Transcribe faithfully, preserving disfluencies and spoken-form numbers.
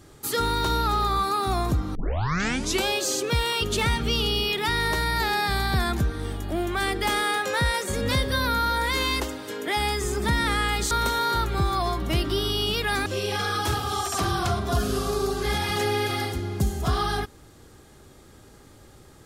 چشم کویرم اومدم از نگاهت رزقش آمو بگیرم. بیا با قلونه